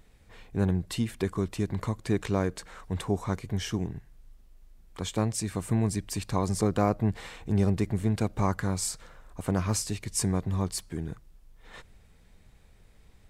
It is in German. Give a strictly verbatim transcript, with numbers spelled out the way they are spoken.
in einem tief dekolletierten Cocktailkleid und hochhackigen Schuhen. Da stand sie vor fünfundsiebzigtausend Soldaten in ihren dicken Winterparkas auf einer hastig gezimmerten Holzbühne.